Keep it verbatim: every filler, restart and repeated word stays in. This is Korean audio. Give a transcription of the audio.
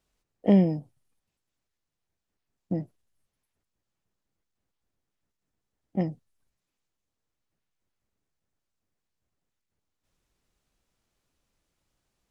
응, 응, 응,